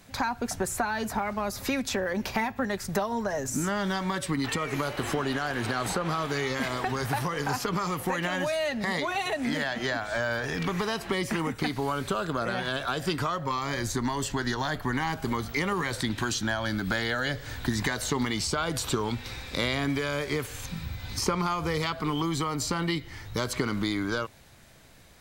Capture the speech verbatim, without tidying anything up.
Topics besides Harbaugh's future and Kaepernick's dullness. No, not much when you talk about the forty-niners. Now, somehow they, uh, with the, somehow the forty-niners. They can win, hey, win. Yeah, yeah. Uh, but, but that's basically what people want to talk about. Yeah. I, I think Harbaugh is the most, whether you like or not, the most interesting personality in the Bay Area because he's got so many sides to him. And uh, if somehow they happen to lose on Sunday, that's going to be that.